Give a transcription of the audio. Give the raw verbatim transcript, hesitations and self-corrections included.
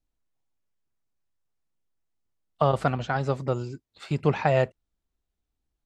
اه، فانا مش عايز افضل فيه طول حياتي.